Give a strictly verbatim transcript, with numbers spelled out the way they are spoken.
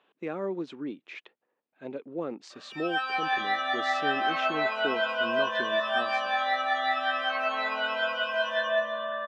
The hour was reached, and at once a small company was seen issuing forth from Nottingham Castle.